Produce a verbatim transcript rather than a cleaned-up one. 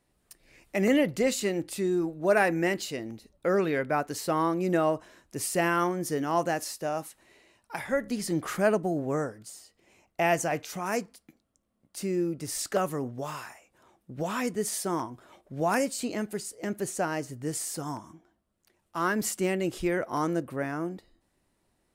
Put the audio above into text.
And in addition to what I mentioned earlier about the song, you know, the sounds and all that stuff, I heard these incredible words as I tried to discover why. Why this song? Why did she emph- emphasize this song? I'm standing here on the ground,